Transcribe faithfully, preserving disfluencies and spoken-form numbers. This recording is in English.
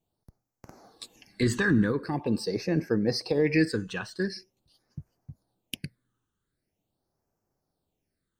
Is there no compensation for miscarriages of justice?